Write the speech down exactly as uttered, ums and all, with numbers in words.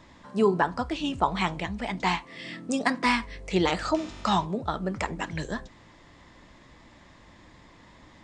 Dù bạn có cái hy vọng hàn gắn với anh ta, nhưng anh ta thì lại không còn muốn ở bên cạnh bạn nữa.